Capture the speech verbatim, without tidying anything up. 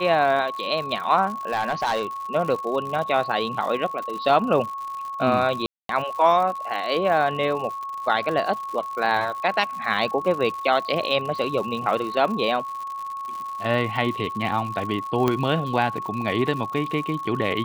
uh, trẻ em nhỏ là nó xài, nó được phụ huynh nó cho xài điện thoại rất là từ sớm luôn. Ờ, ừ. Vậy ông có thể uh, nêu một vài cái lợi ích hoặc là cái tác hại của cái việc cho trẻ em nó sử dụng điện thoại từ sớm vậy không? Ê, hay thiệt nha ông, tại vì tôi mới hôm qua tôi cũng nghĩ tới một cái cái cái chủ đề y